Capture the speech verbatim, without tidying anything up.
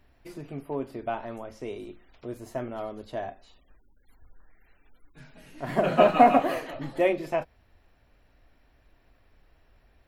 Looking forward to about N Y C was the seminar on the church. You don't just have